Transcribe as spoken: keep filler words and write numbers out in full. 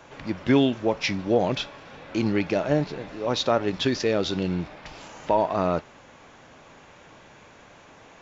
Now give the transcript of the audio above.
you build what you want in regard. And I started in two thousand five. Uh,